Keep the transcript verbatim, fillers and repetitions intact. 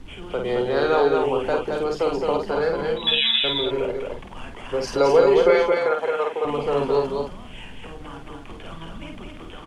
فيعني انا لو ما خدتش مثلا خلاص هنام كمل الاكل. بس لو بقالي شويه ممكن احب اكل مثلا بيض